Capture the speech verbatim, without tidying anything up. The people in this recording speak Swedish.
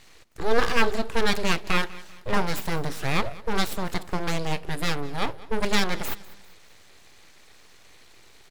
Hon har aldrig kunnat leka långa stunder själv. Hon har svårt att komma i lek med vänner. Hon vill gärna